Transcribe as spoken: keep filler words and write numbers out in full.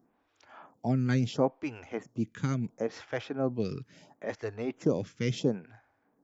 Online shopping has become as fashionable as the nature of fashion.